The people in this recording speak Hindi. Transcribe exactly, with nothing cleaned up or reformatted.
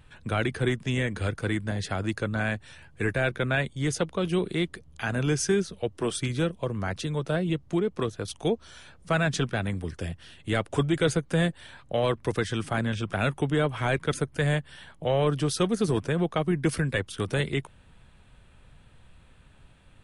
गाड़ी खरीदनी है, घर खरीदना है, शादी करना है, रिटायर करना है, ये सब का जो एक एनालिसिस और प्रोसीजर और मैचिंग होता है, ये पूरे प्रोसेस को फाइनेंशियल प्लानिंग बोलते हैं। ये आप खुद भी कर सकते हैं और प्रोफेशनल फाइनेंशियल प्लानर को भी आप हायर कर सकते हैं। और जो सर्विसेज होते हैं वो काफी डिफरेंट टाइप्स के होते हैं। एक